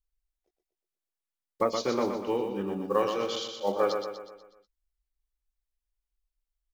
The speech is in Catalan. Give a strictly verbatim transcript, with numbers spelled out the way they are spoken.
Va ser l'autor de nombroses obres de teatre.